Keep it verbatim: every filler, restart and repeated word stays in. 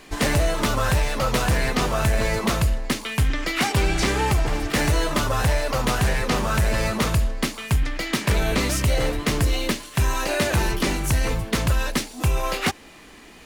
Hey mama, hey mama, hey mama, hey mama. Hey mama, hey mama, hey mama, hey mama. Girl, it's getting deep, higher, I can't take much more.